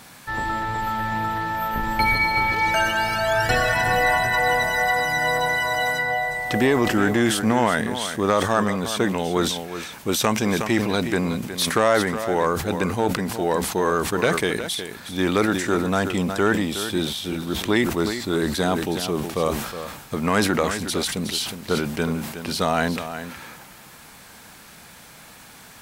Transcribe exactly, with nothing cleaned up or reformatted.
To be able to reduce noise without harming the signal was was something that people had been striving for, had been hoping for for, for decades. The literature of the nineteen thirties is replete with uh, examples of, uh, of noise reduction systems that had been designed.